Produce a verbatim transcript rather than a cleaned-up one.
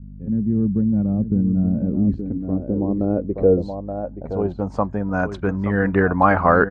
interviewer bring that up and uh, at least confront them on that, because that's always been something that's been near and dear to my heart.